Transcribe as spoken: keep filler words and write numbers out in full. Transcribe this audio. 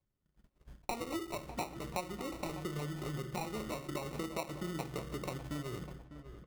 Elements that connect the positive and the negative in the target residential property network to consumers.